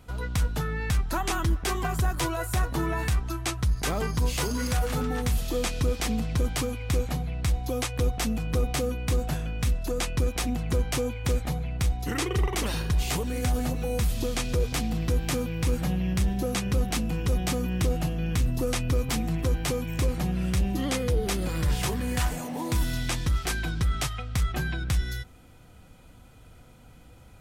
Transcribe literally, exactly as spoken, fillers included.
Kama mtumba sagula sagula. Show me how you move. Show me how you move.